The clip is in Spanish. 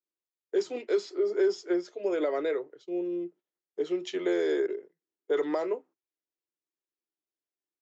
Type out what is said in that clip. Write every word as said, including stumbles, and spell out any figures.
Es un, es, es, es, es como del habanero, es un, es un chile hermano.